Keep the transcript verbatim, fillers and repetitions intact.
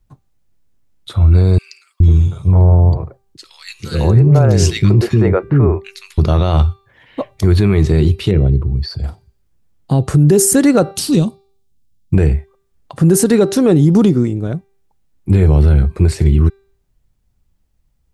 저는 음, 뭐 어, 옛날 옛날 분데스리가 분데스리가 투 좀 보다가 요즘은 이제 이피엘 많이 보고 있어요. 아, 분데스리가 투요? 네, 분데스리가 투면 이 부 리그인가요? 네 맞아요. 분데스리가 이 부